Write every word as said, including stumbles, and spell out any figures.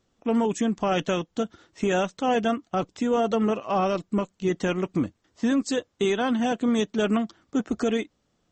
saklamak üçin paýtagtda siyasat aýdan aktiv adamlar azaltmak yeterlikmi? Siziňçe Iran häkimetleriniň bu pikiri